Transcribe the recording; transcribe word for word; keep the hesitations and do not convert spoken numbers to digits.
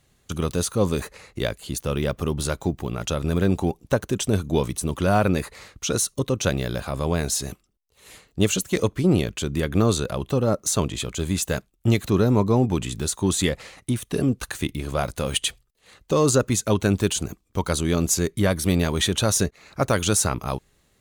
groteskowych, jak historia prób zakupu na czarnym rynku taktycznych głowic nuklearnych przez otoczenie Lecha Wałęsy. Nie wszystkie opinie czy diagnozy autora są dziś oczywiste. Niektóre mogą budzić dyskusję i w tym tkwi ich wartość. To zapis autentyczny, pokazujący, jak zmieniały się czasy, a także sam autor.